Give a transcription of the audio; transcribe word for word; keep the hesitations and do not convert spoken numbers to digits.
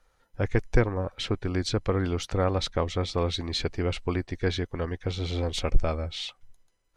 Aquest terme s'utilitza per il·lustrar les causes de les iniciatives polítiques i econòmiques desencertades.